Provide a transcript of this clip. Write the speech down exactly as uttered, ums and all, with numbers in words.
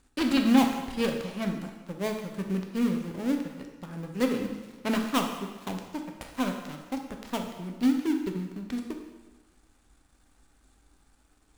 It did not appear to him that Sir Walter could materially alter his style of living in a house which had such a character, hospitality, and inclusivity to suit.